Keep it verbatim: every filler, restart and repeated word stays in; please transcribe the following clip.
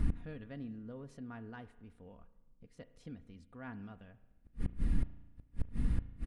heard of any Lois in my life before, except Timothy's grandmother.